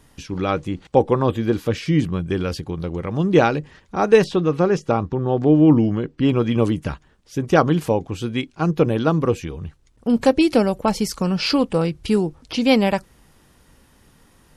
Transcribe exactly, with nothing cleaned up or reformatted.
su lati poco noti del fascismo e della Seconda Guerra Mondiale, ha adesso dato alle stampe un nuovo volume pieno di novità. Sentiamo il focus di Antonella Ambrosioni. Un capitolo quasi sconosciuto ai più ci viene raccontato